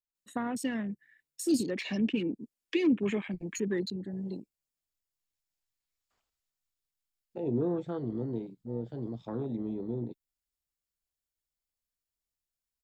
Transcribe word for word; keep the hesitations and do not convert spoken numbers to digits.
发现自己的产品并不是很具备竞争力。那有没有像你们哪个像你们行业里面有没有哪